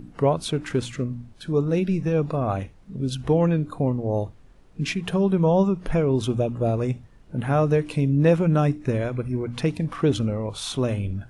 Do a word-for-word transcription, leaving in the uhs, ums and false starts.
brought Sir Tristram to a lady thereby, who was born in Cornwall, and she told him all the perils of that valley, and how there came never knight there but he were taken prisoner or slain.